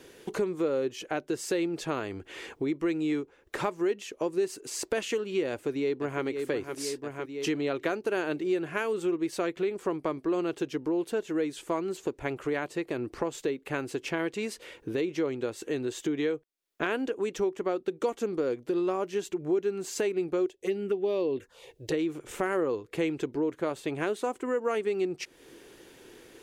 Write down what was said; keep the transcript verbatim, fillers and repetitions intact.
converge at the same time. We bring you coverage of this special year for the Abrahamic the Abraham, faiths. The Abraham, the Jimmy Alcantara and Ian Howes will be cycling from Pamplona to Gibraltar to raise funds for pancreatic and prostate cancer charities. They joined us in the studio. And we talked about the Gothenburg, the largest wooden sailing boat in the world. Dave Farrell came to Broadcasting House after arriving in...